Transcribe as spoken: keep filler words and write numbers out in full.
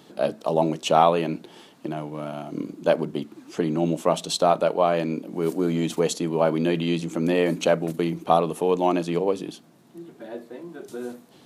uh, along with Charlie, and you know um, that would be pretty normal for us to start that way, and we'll, we'll use Westy the way we need to use him from there, and Chad will be part of the forward line as he always is. Is it a bad thing that the